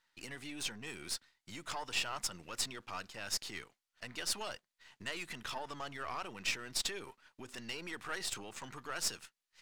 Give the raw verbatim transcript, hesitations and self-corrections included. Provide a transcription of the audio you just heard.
interviews, or news, you call the shots on what's in your podcast queue. And guess what? Now you can call them on your auto insurance too, with the Name Your Price tool from Progressive.